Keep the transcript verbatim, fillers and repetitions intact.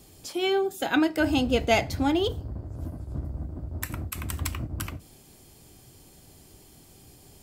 two. So I'm going to go ahead and give that twenty.